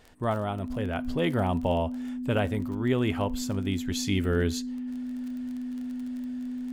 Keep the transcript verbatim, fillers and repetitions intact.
run around and play that playground ball that I think really helps some of these receivers